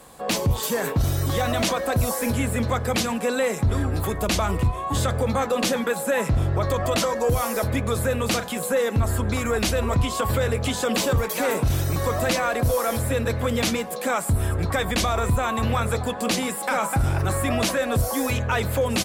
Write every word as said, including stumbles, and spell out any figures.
Yeah, yani mpatagi usingizi mpaka mniongelee. Mvuta bangi, shakwambaga untembezee. Watoto wadogo wanga, pigo zenu za kizee. Mnasubiri wenzenu wakisha feli kisha msherekee. Mko tayari bora msende kwenye midcast. Mkai vibarazani mwanze kutudiscuss. Na simu zenu sijui iPhone